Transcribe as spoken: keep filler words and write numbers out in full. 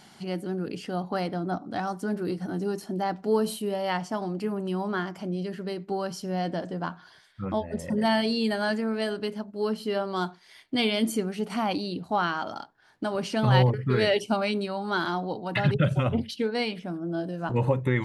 这个资本主义社会等等的，然后资本主义可能就会存在剥削呀，像我们这种牛马肯定就是被剥削的，对吧？哦，我们存对，在的意义难道就是为了被他剥削吗？那人岂不是太异化了？那我生来就哦，对，是为了成为牛马，我我到底活着是为什么呢？对吧？哦，对。